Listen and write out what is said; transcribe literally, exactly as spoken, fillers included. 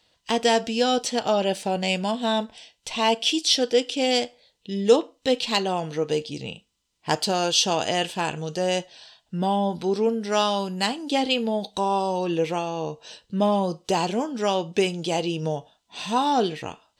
ادبیات عارفانه ما هم تأکید شده که لب کلام رو بگیریم. حتی شاعر فرموده ما برون را ننگریم و قال را، ما درون را بنگریم و حال را.